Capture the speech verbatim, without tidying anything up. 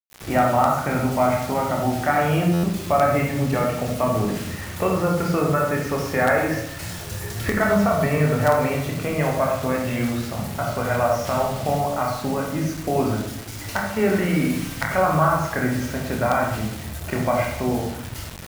e a máscara do pastor acabou caindo para a rede mundial de computadores. Todas as pessoas das redes sociais ficaram sabendo realmente quem é o pastor Edilson, a sua relação com a sua esposa. Aquele, aquela máscara de santidade que o pastor